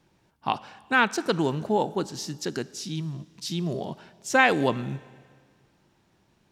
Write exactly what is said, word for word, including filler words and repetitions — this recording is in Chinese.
好，那这个轮廓或者是这个基基模，在我们